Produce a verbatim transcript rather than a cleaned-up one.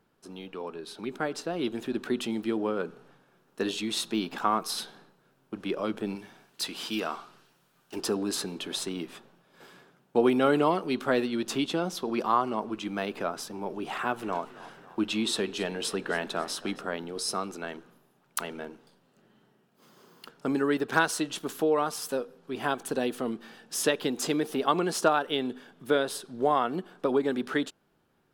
and new daughters. And we pray today, even through the preaching of your word, that as you speak, hearts would be open to hear and to listen, to receive. What we know not, we pray that you would teach us. What we are not, would you make us? And what we have not, would you so generously grant us? We pray in your Son's name. Amen. I'm going to read the passage before us that we have today from Second Timothy. I'm going to start in verse one, but we're going to be preaching